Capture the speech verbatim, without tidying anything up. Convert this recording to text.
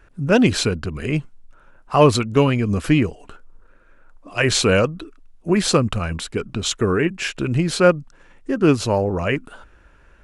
Then he said to me, "How is it going in the field?" I said, "We sometimes get discouraged," and he said, "It is all right."